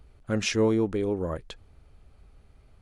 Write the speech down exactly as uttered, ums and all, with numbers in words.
I'm sure you'll be all right.